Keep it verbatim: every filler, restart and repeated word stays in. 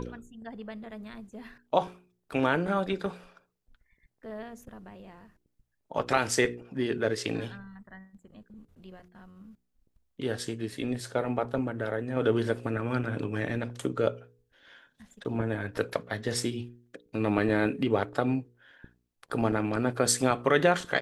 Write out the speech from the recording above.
Cuma singgah di bandaranya aja. Oh, kemana waktu itu? Ke Surabaya. Oh, transit di dari sini. Uh, transitnya ke, di Batam. Iya sih, di sini sekarang Batam bandaranya udah bisa kemana-mana, lumayan enak juga. Asik. Cuman ya tetap aja sih namanya di Batam kemana-mana, ke Singapura aja harus kayak